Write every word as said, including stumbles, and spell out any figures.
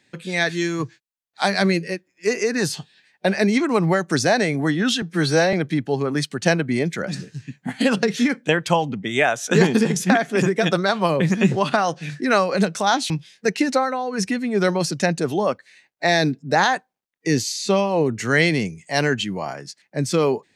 looking at you. I, I mean, it, it it is, and and even when we're presenting, we're usually presenting to people who at least pretend to be interested, right? Like you, they're told to be, yes, yeah, exactly. They got the memo. While you know, in a classroom, the kids aren't always giving you their most attentive look, and that is so draining energy-wise. And so